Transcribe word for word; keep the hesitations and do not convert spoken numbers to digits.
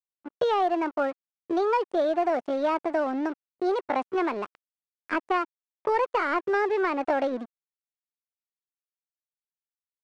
കുട്ടിയായിരുന്നപ്പോൾ നിങ്ങൾ ചെയ്തതോ ചെയ്യാത്തതോ ഒന്നും ഇനി പ്രശ്നമല്ല. അച്ഛാ, കുറച്ച് ആത്മാഭിമാനത്തോടെ ഇരിക്കും.